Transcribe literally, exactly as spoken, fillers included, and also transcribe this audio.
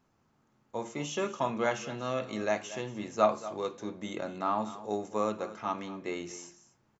Official congressional election results were to be announced over the coming days